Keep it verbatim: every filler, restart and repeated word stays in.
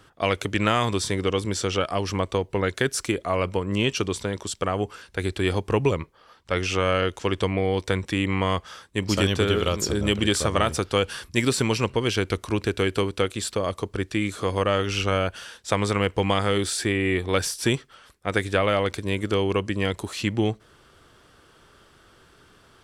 Ale keby náhodou si niekto rozmyslel, že a už má to plné kecky, alebo niečo dostane nejakú správu, tak je to jeho problém. Takže kvôli tomu ten tým nebude, sa nebude, vrácať, te, nebude sa vrácať. To je, niekto si možno povie, že je to kruté, to je to takisto ako pri tých horách, že samozrejme pomáhajú si lesci a tak ďalej, ale keď niekto urobí nejakú chybu,